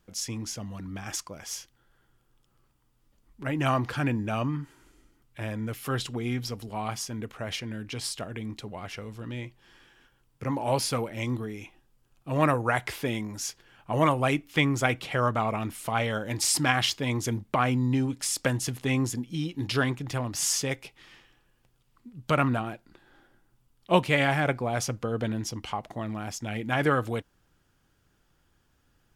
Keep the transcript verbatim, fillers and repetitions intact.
seeing someone maskless. Right now I'm kind of numb, and the first waves of loss and depression are just starting to wash over me. But I'm also angry. I want to wreck things. I want to light things I care about on fire and smash things and buy new expensive things and eat and drink until I'm sick. But I'm not. Okay, I had a glass of bourbon and some popcorn last night, neither of which